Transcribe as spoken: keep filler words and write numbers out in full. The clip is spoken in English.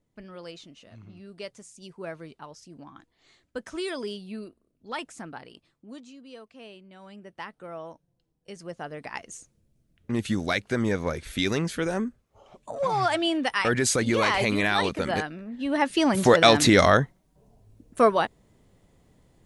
relationship. Mm-hmm. You get to see whoever else you want. But clearly you like somebody. Would you be okay knowing that that girl is with other guys? I mean, if you like them, you have like feelings for them? Well, I mean, the, or just like you yeah, like hanging you out like with them. them. You have feelings for, for them. L T R. For what?